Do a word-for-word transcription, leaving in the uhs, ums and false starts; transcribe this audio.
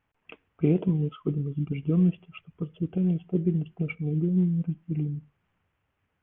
При этом мы исходим из убежденности, что процветание и стабильность в нашем регионе неразделимы.